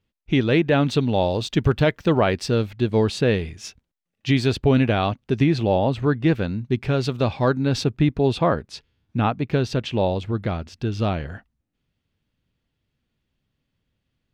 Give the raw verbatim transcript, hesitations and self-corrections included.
He laid down some laws to protect the rights of divorcees. Jesus pointed out that these laws were given because of the hardness of people's hearts, not because such laws were God's desire.